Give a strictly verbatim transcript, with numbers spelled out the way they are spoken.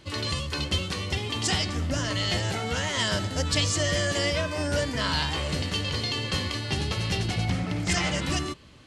Take a running around, chasing every night.